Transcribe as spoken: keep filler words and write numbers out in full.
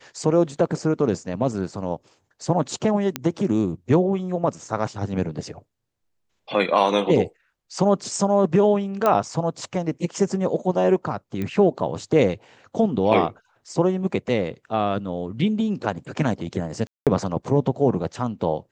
それを受託するとですね、まずその、その治験をできる病院をまず探し始めるんですよ。はい。ああ、なるほで、ど。そのち、その病院がその治験で適切に行えるかっていう評価をして、今度ははい。それに向けて、あの、倫理委員会にかけないといけないんですね。例えばそのプロトコールがちゃんと